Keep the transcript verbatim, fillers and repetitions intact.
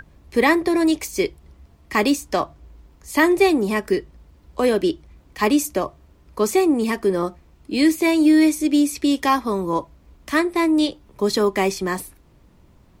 プラントロニクス、カリストさんぜんにひゃくおよびカリストごせんにひゃくの有線 ユーエスビー スピーカーフォンを簡単にご紹介します。